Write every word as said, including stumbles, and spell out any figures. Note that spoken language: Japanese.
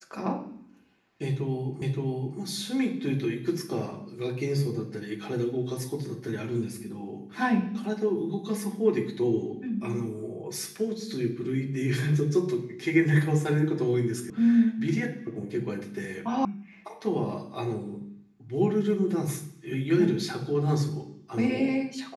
か？えっと、えっと、まあ、趣味というといくつか楽器演奏だったり、体を動かすことだったりあるんですけど、はい。体を動かす方でいくと、あうん。の、スポーツという部類で言うと、ちょっと軽減な顔されることが多いんですけど、うん。ビリヤードとかも結構やってて、ああとは、あの、ボールルームダンス、いわゆる社交ダンスを、あの、ええ、社